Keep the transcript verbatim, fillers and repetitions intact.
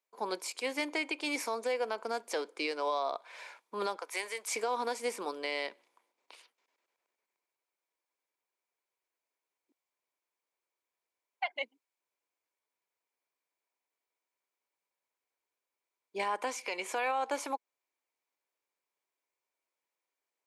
この地球全体的に存在がなくなっちゃうっていうのは、もうなんか全然違う話ですもんね。いや、確かにそれは私も